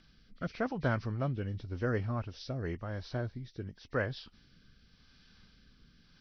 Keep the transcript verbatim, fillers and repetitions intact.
I've travelled down from London into the very heart of Surrey by a South Eastern express.